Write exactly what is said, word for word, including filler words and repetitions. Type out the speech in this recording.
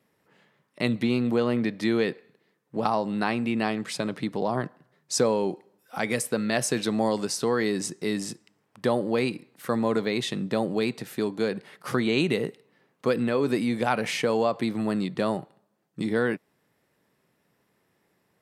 and being willing to do it while ninety-nine percent of people aren't. So I guess the message, the moral of the story is, is don't wait for motivation. Don't wait to feel good. Create it, but know that you got to show up even when you don't. You heard it.